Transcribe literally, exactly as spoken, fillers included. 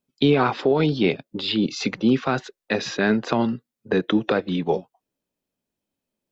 Iafoje ĝi signifas esencon de tuta vivo.